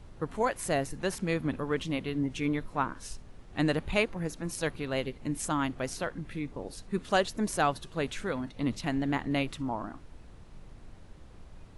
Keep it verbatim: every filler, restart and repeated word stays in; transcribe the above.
Report says that this movement originated in the junior class, and that a paper has been circulated and signed by certain pupils who pledged themselves to play truant and attend the matinee tomorrow.